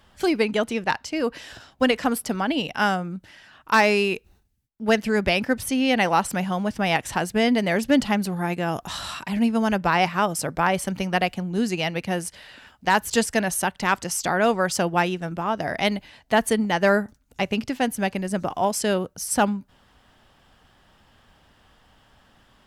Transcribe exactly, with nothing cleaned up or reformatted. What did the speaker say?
definitely been guilty of that too. When it comes to money, um, I went through a bankruptcy and I lost my home with my ex-husband. And there's been times where I go, oh, I don't even want to buy a house or buy something that I can lose again, because that's just going to suck to have to start over. So why even bother? And that's another, I think, defense mechanism, but also some